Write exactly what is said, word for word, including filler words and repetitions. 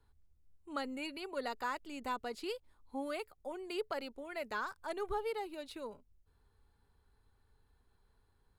મંદિરની મુલાકાત લીધા પછી હું એક ઊંડી પરિપૂર્ણતા અનુભવી રહ્યો છું.